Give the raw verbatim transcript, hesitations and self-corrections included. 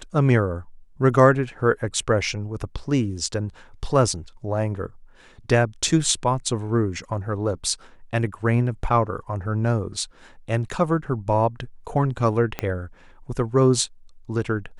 a mirror, regarded her expression with a pleased and pleasant languor, dabbed two spots of rouge on her lips and a grain of powder on her nose, and covered her bobbed, corn-colored hair with a rose-littered